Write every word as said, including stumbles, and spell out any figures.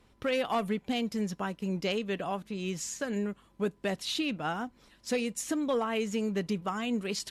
prayer of repentance by King David after his sin with Bathsheba. So it's symbolizing the divine restoration